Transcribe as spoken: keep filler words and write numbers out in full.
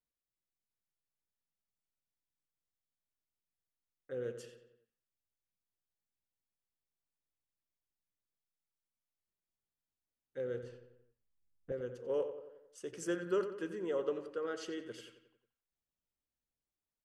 Evet. Evet. Evet. O sekiz elli dört dedin ya, o da muhtemel şeydir.